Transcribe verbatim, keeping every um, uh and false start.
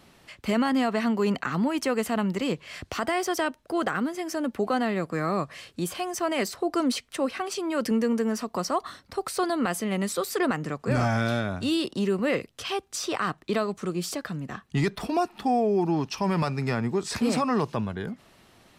대만 해협의 항구인 아모이 지역의 사람들이 바다에서 잡고 남은 생선을 보관하려고요. 이 생선에 소금, 식초, 향신료 등등등을 섞어서 톡 쏘는 맛을 내는 소스를 만들었고요. 네. 이 이름을 캐치압이라고 부르기 시작합니다. 이게 토마토로 처음에 만든 게 아니고 생선을 네. 넣었단 말이에요?